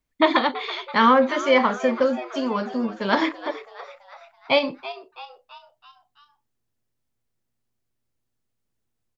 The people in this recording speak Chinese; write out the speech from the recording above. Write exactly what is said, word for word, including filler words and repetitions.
然后这些好吃都进我肚子了。哎，